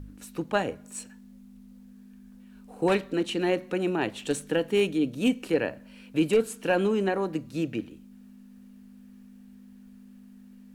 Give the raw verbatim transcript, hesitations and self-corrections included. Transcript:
вступается. Хольт начинает понимать, что стратегия Гитлера ведет страну и народ к гибели.